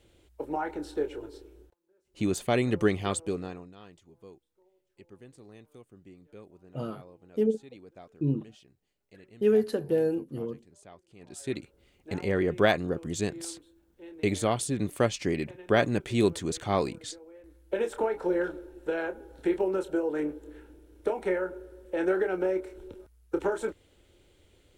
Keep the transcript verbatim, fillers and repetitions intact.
of my constituency. He was fighting to bring House Bill nine oh nine to a vote. It prevents a landfill from being built within a mile of another city without their permission, and it impacts the landfill project in South Kansas City, an area Bratton represents. Exhausted and frustrated, Bratton appealed to his colleagues. And it's quite clear that people in this building don't care, and they're going to make the person